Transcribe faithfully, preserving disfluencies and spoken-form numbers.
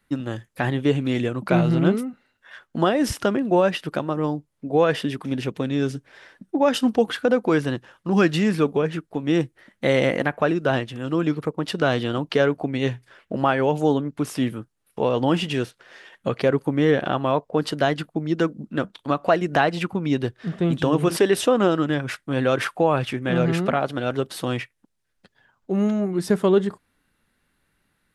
Ina, carne vermelha, no caso, né? Uhum. Mas também gosto do camarão, gosto de comida japonesa. Eu gosto um pouco de cada coisa, né? No rodízio, eu gosto de comer é, na qualidade. Eu não ligo pra quantidade. Eu não quero comer o maior volume possível. Pô, longe disso. Eu quero comer a maior quantidade de comida, não, uma qualidade de comida. Então eu vou Entendi. selecionando, né? Os melhores cortes, os melhores Uhum. pratos, melhores opções. Um, você falou de